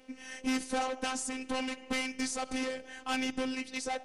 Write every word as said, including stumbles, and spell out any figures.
He felt that symptomic pain disappear, and he believes this.